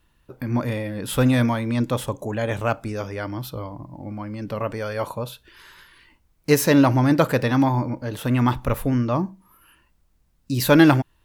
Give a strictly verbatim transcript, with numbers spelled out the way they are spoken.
eh, sueño de movimientos oculares rápidos, digamos, o, o movimiento rápido de ojos, es en los momentos que tenemos el sueño más profundo, y son en los